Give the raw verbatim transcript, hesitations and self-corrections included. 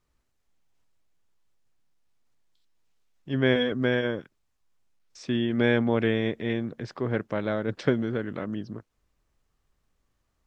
Y me, me, sí, me demoré en escoger palabra, entonces me salió la misma.